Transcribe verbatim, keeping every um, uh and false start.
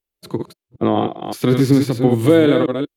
No a stretli sme sa po veľa